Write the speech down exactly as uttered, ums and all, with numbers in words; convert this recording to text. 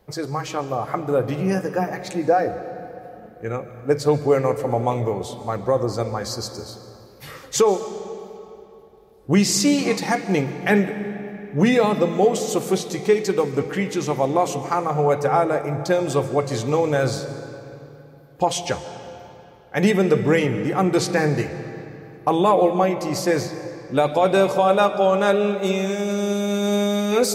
He says, MashaAllah, alhamdulillah, did you hear the guy actually died? You know, let's hope we're not from among those, my brothers and my sisters. So, we see it happening, and we are the most sophisticated of the creatures of Allah subhanahu wa ta'ala in terms of what is known as posture. And even the brain, the understanding. Allah Almighty says, لَقَدْ خَلَقْنَا الْإِنسَانَ